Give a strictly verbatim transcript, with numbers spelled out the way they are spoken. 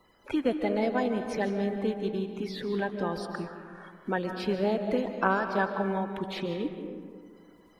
Ti deteneva inizialmente i diritti sulla Tosca, ma le cedette a Giacomo Puccini?